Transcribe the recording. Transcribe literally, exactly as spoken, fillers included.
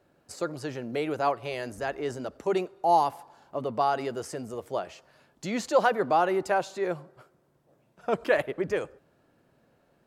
circumcision made without hands, that is in the putting off of the body of the sins of the flesh. Do you still have your body attached to you? Okay, we do.